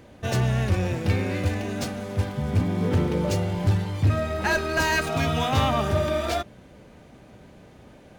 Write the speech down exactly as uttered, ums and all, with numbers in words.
At last we won.